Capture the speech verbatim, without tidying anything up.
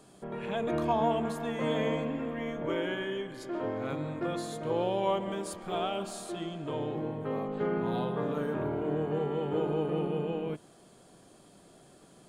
and calms the angry waves, and the storm is passing over. Alleluia.